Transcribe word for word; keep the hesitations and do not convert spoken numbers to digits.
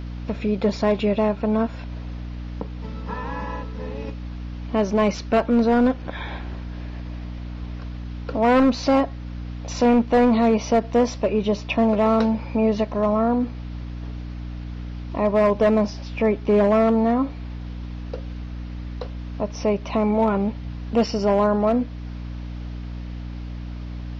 if you decide you'd have enough. Has nice buttons on it. Alarm set, same thing how you set this, but you just turn it on, music or alarm. I will demonstrate the alarm now. Let's say time one. This is alarm one.